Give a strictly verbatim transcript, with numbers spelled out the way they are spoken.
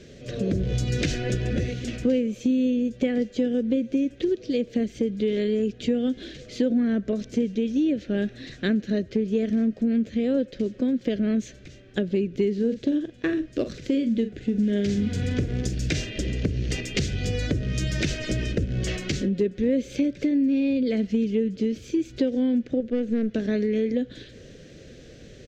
Poésie, littérature, B D, toutes les facettes de la lecture seront à portée de livres, entre ateliers, rencontres et autres conférences avec des auteurs à portée de plume. De plus, cette année, la ville de Sisteron propose en parallèle